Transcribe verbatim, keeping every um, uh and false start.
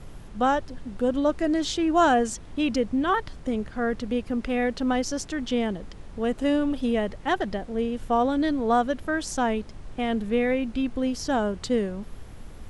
But, good-looking as she was, he did not think her to be compared to my sister Janet, with whom he had evidently fallen in love at first sight, and very deeply so, too.